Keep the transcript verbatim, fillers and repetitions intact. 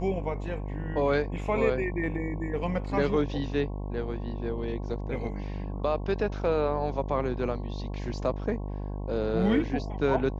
beau, on va dire, du... Ouais, Il fallait ouais. les, les, les, les remettre à Les jour, quoi. reviver, les reviver, oui, Les exactement. reviver. Bah, peut-être euh, on va parler de la musique juste après. Euh, Oui, Juste pourquoi euh, pas. le